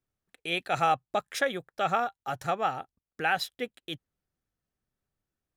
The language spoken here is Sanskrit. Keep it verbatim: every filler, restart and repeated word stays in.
एकः पक्षयुक्तः अथवा प्लास्टिक् इत्यस्य